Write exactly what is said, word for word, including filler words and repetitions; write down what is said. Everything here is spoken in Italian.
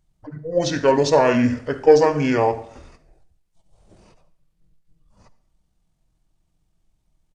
Musica, lo sai, è cosa mia.